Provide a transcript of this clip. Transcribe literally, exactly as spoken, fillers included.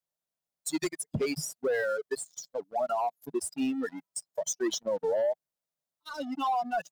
Do you think it's a case where this is just a one-off for this team, or do you think it's frustration overall? Uh, you know, I'm not